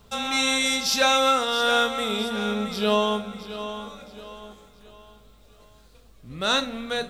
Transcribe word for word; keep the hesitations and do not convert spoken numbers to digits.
می شوم اینجا من به